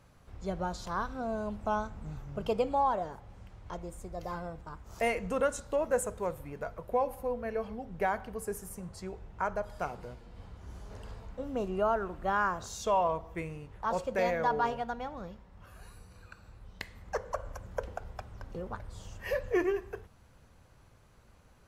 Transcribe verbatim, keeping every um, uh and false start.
De abaixar a rampa, uhum. porque demora a descida da rampa. É, durante toda essa tua vida, qual foi o melhor lugar que você se sentiu adaptada? O melhor lugar? Shopping, acho hotel. Acho que dentro da barriga da minha mãe. Eu acho.